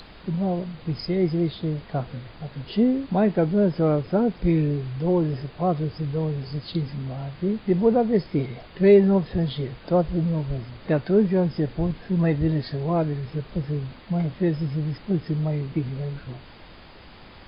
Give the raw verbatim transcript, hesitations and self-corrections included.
כמו פסקי זה ככה. Atunci, Maica Dânsa s-a lăsat pe douăzeci și patru douăzeci și cinci martie de Budapestire. Trei nopți în șir, toată nu au văzut. De atunci a început să mai vină și oameni, să pot să manifeste, să discuție mai bine, mai ușor.